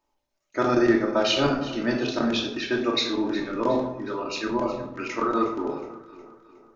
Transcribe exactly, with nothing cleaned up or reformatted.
Cada dia que passa, Quimet està més satisfet del seu ordinador i de la seua impressora de color.